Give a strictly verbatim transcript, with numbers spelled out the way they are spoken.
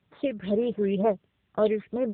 से भरी हुई है और उसमें